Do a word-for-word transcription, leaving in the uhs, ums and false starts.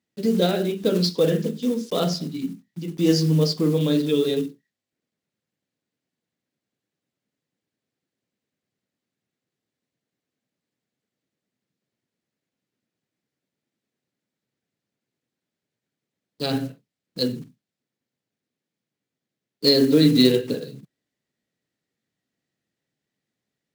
Ele dá ali, cara, uns quarenta quilos fácil de, de peso numas curvas mais violentas. Ah, é, é doideira, cara.